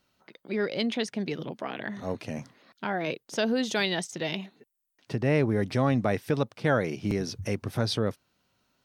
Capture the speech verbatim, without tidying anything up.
your interest can be a little broader. Okay. All right. So who's joining us today? Today we are joined by Philip Carey. He is a professor of